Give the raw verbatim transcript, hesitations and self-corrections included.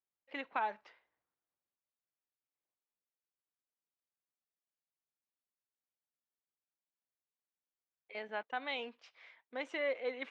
Aquele quarto. Exatamente. Mas você ele